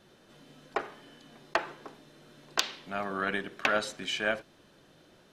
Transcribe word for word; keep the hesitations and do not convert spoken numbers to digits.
Now we're ready to press the shaft.